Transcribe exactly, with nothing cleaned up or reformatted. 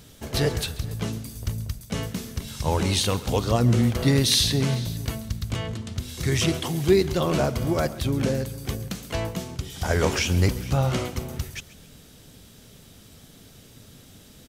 Tête, en lisant le programme U D C que j'ai trouvé dans la boîte aux lettres, alors je n'ai pas